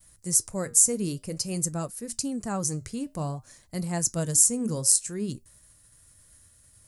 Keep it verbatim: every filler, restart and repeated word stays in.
This port city contains about fifteen thousand people and has but a single street.